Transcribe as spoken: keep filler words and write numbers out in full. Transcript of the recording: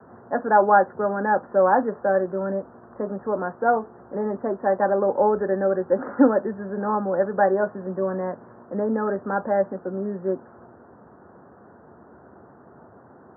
That's what I watched growing up, so I just started doing it, taking to it myself, and then it takes till I got a little older to notice that, you know what, this is normal, everybody else isn't doing that, and they noticed my passion for music